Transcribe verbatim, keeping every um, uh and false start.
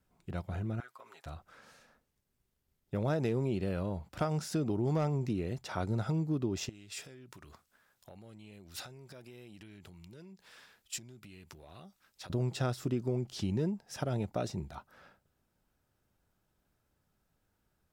이라고 할 만할 겁니다. 영화의 내용이 이래요. 프랑스 노르망디의 작은 항구 도시 쉘브르, 어머니의 우산가게 일을 돕는 주누비에브와 자동차 수리공 기는 사랑에 빠진다.